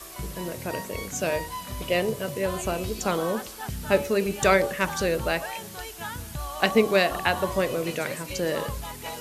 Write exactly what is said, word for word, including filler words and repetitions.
and that kind of thing. So again, at the other side of the tunnel, hopefully we don't have to, like, I think we're at the point where we don't have to